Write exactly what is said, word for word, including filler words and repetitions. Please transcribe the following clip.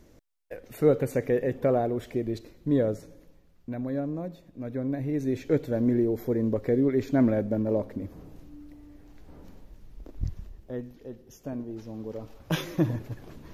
Fölteszek egy, egy találós kérdést. Mi az? Nem olyan nagy, nagyon nehéz, és ötven millió forintba kerül, és nem lehet benne lakni. Egy, egy Steinway zongora.